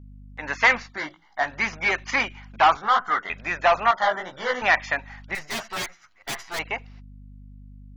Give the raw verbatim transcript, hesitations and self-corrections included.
in the same speed, and this gear three does not rotate. This does not have any gearing action. This just like acts like a